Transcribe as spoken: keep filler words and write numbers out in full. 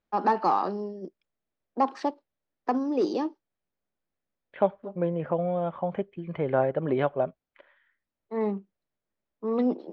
Ờ, Bà có đọc sách tâm lý không? Không, mình thì không không thích thể loại tâm lý học lắm. Ừ. Mình